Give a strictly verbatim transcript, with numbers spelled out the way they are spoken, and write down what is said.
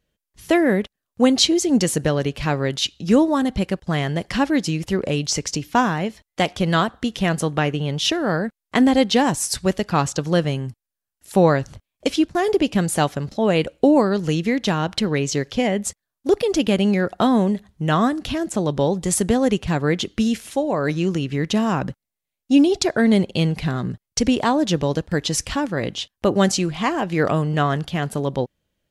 Third, when choosing disability coverage, you'll want to pick a plan that covers you through age sixty-five, that cannot be canceled by the insurer, and that adjusts with the cost of living. Fourth, if you plan to become self-employed or leave your job to raise your kids, look into getting your own non-cancelable disability coverage before you leave your job. You need to earn an income to be eligible to purchase coverage, but once you have your own non-cancelable